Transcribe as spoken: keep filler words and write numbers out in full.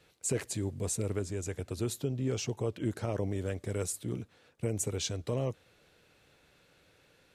szekciókba szervezi ezeket az ösztöndíjasokat, ők három éven keresztül rendszeresen találkoznak.